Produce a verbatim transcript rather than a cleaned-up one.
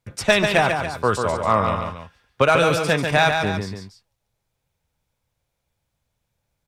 ten captains, first off, I don't know. But out of those ten captains,